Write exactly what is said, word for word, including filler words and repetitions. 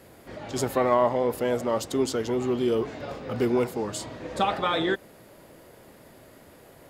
Just in front of our home fans and our student section, it was really a, a big win for us. Talk about your